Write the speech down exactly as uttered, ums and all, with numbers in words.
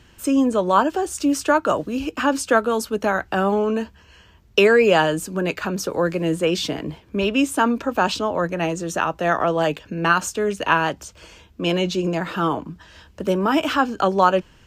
Scenes, a lot of us do struggle. We have struggles with our own areas when it comes to organization. Maybe some professional organizers out there are like masters at managing their home, but they might have a lot of